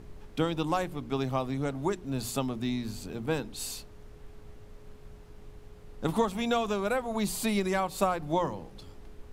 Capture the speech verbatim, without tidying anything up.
during the life of Billie Holiday, who had witnessed some of these events. And of course, we know that whatever we see in the outside world,